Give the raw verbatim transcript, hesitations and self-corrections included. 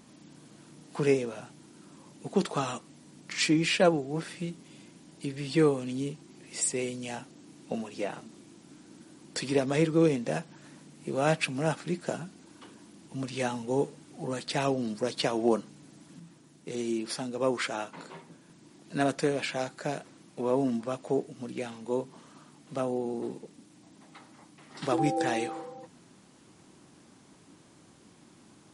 kureba uko twacisha bugufi ibyonnyi bisenya umuryango. Tugira amahirwe wenda iwacu muri Afurika umuryango uracyawumva uracyawubona, eh usanga bawushaka n'abatoye bashaka uba wumva ko umuryango bawo bawitayeho.